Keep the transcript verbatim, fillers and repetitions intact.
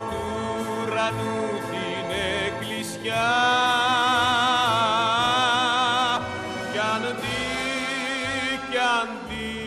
Του ουρανού την εκκλησιά κι αν δει κι αν δει